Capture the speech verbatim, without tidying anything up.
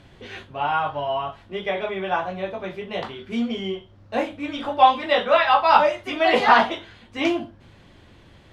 บ้าบอนี่แกก็มีเวลาทั้งเยอะก็ไปฟิตเนสดิพี่มีเอ้ยพี่มีคูปองฟิตเนสด้วยเอาป่ะที่ไม่ได้ใช้จริง